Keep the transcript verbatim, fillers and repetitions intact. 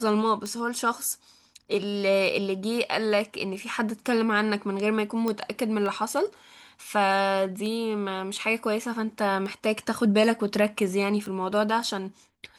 ظلماه، بس هو الشخص اللي اللي جه قالك ان في حد اتكلم عنك من غير ما يكون متأكد من اللي حصل، فدي ما مش حاجة كويسة. فانت محتاج تاخد بالك وتركز يعني في الموضوع ده، عشان